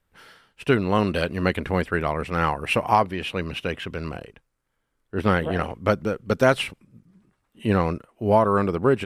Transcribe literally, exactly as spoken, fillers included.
student loan debt and you're making twenty-three dollars an hour. So obviously mistakes have been made. There's not, right. you know, but, but, but that's, you know, water under the bridge.